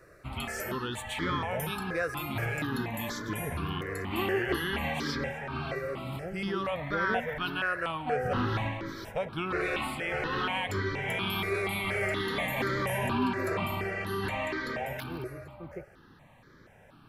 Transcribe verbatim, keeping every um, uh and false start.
You're a bad banana with a greasy black meat.